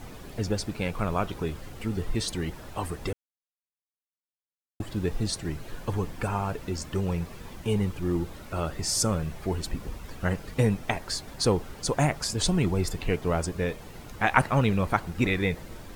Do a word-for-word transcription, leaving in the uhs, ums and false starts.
as best we can chronologically through the history of redemption, through the history of what God is doing in and through uh, his son for his people, right? And Acts. So, so Acts, there's so many ways to characterize it that I, I don't even know if I can get it in